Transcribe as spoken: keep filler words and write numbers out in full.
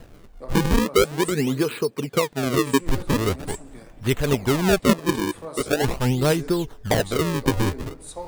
নিজস্ব পৃথক যেখানে গৌণতা সেখানে সংজ্ঞায়িত বা বর্ণিত হয়ে